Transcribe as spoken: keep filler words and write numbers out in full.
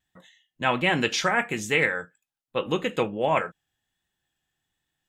Now again, the track is there, but look at the water.